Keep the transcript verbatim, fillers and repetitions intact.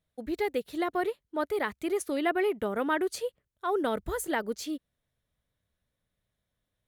ମୁଭିଟା ଦେଖିଲା ପରେ ମତେ ରାତିରେ ଶୋଇଲାବେଳେ ଡର ମାଡ଼ୁଛି ଆଉ ନର୍ଭସ୍ ଲାଗୁଛି ।